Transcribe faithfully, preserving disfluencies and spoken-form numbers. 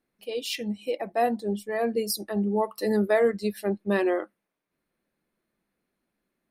He abandoned realism and worked in a very different manner.